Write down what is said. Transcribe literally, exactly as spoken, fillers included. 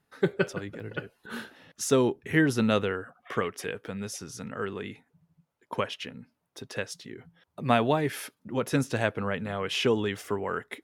That's all you got to do. So here's another pro tip, and this is an early question to test you. My wife, what tends to happen right now is she'll leave for work